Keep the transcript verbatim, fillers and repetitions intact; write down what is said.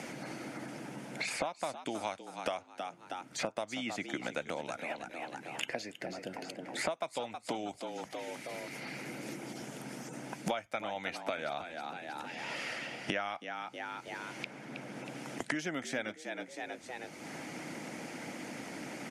satatuhatta sataviisikymmentä dollaria. Käsittämätöntä. Sata tonttuu. Vaihtanut omistajaa. Ja, ja kysymyksiä nyt